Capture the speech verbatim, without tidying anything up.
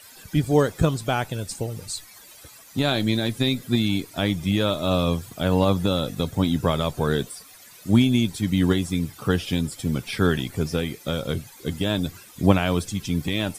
before it comes back in its fullness. Yeah, I mean, I think the idea of, I love the, the point you brought up where it's, we need to be raising Christians to maturity because, I uh, again, when I was teaching dance,